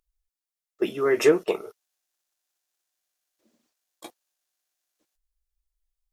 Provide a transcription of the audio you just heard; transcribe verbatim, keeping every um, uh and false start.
But you are joking.